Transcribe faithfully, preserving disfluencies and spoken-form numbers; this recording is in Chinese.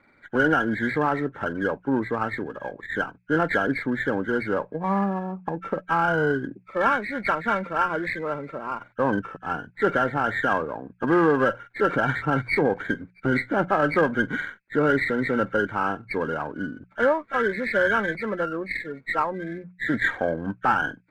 我跟你讲，与其说他是朋友，不如说他是我的偶像，因为他只要一出现，我就会觉得哇，好可爱。可爱是长相很可爱，还是行为很可爱？都很可爱。最可爱是他的笑容，啊，不不不不，最可爱是他的作品，看他的作品就会深深的被他所疗愈。哎呦，到底是谁让你这么的如此着迷？是崇拜。